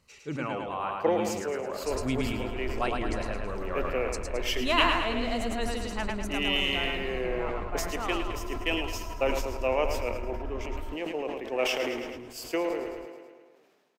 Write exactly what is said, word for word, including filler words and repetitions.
It would have been a lot easier for us. We'd be light years ahead of where we are. Yeah, and as opposed to just having to stumble in the dark. Постепенно, постепенно стали создаваться, лабудожников не было, приглашали сестеры.